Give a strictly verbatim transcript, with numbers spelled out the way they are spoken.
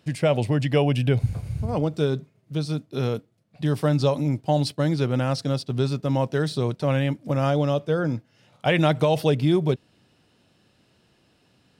Your travels, where'd you go? What'd you do? Well, I went to visit uh, dear friends out in Palm Springs. They've been asking us to visit them out there. So Tony and I went out there, and I did not golf like you, but